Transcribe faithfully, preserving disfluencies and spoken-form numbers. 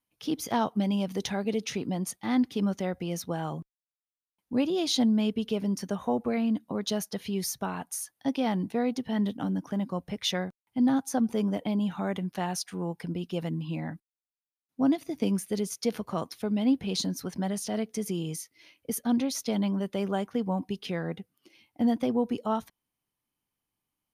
keeps out many of the targeted treatments and chemotherapy as well. Radiation may be given to the whole brain or just a few spots, again, very dependent on the clinical picture and not something that any hard and fast rule can be given here. One of the things that is difficult for many patients with metastatic disease is understanding that they likely won't be cured and that they will be off